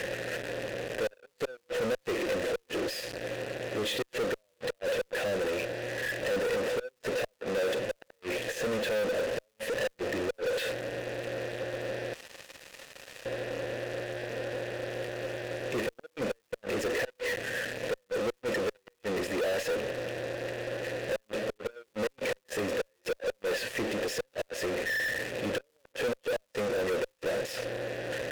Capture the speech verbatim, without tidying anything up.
the, the Kemetic impulses, which disregard diatonic harmony, and enclose the target note by a semitone above and below it. If a working baseline is a cake, then the rhythmic variation is the icing. And although many cakes these days are almost fifty percent icing, you don't want too much icing on your baselines.